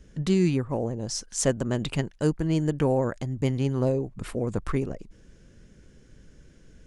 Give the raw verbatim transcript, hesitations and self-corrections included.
"Do, your holiness," said the mendicant, opening the door and bending low before the prelate.